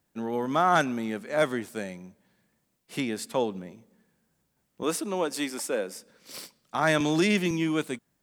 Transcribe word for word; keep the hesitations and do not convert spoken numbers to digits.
and will remind me of everything he has told me. Listen to what Jesus says. I am leaving you with a